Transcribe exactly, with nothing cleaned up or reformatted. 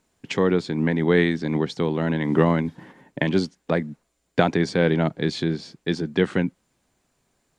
matured us in many ways, and we're still learning and growing. And just like Dante said, you know, it's just it's a different